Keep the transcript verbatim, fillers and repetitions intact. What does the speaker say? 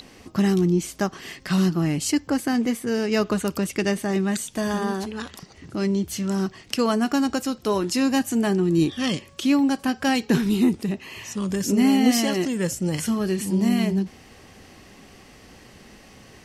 コラムニスト川越淑子さんです。ようこそお越しくださいました。こんにちは。こんにちは。今日はなかなかちょっとじゅうがつなのに、はい、気温が高いと見えて、そうですね、ね、蒸し暑いですね。そうですね、うん、